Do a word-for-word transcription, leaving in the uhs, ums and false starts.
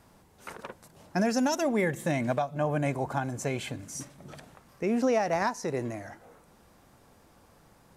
And there's another weird thing about Nova-Nagel condensations. They usually add acid in there.